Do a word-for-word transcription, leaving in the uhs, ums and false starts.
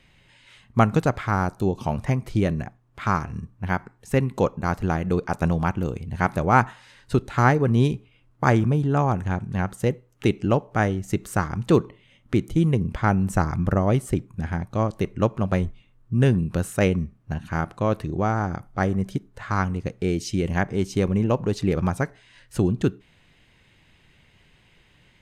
มันก็จะพาตัวของแท่งเทียนผ่านนะครับเส้นกดดาวเทนไลน์โดยอัตโนมัติเลยนะครับแต่ว่าสุดท้ายวันนี้ไปไม่รอดครับนะครับเซตติดลบไปสิบสามจุดปิดที่ หนึ่งพันสามร้อยสิบ นะฮะก็ติดลบลงไป หนึ่งเปอร์เซ็นต์ นะครับก็ถือว่าไปในทิศทางเดียวกับเอเชียนะครับเอเชียวันนี้ลบโดยเฉลี่ยประมาณสัก ศูนย์จุด